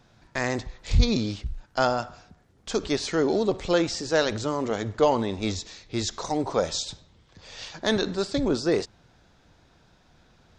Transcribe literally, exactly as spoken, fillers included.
And he uh, took you through all the places Alexander had gone in his, his conquest. And the thing was this.